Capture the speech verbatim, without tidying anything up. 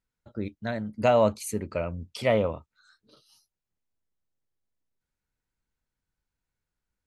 な、ガーキするからもう嫌いやわ。